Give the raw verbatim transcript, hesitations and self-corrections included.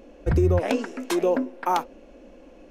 Metido, metido, ah.